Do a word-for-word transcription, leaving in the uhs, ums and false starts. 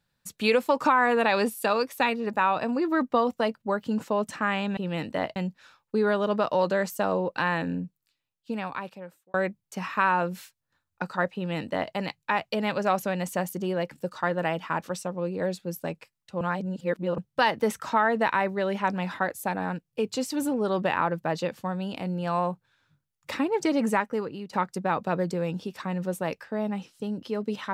this beautiful car that I was so excited about. And we were both like working full time. He meant that, and we were a little bit older. So, um, you know, I could afford to have a car payment that, and I, and it was also a necessity. Like the car that I had had for several years was like total. I didn't hear real, but this car that I really had my heart set on, it just was a little bit out of budget for me. And Neil kind of did exactly what you talked about Bubba doing. He kind of was like, Corinne, I think you'll be happy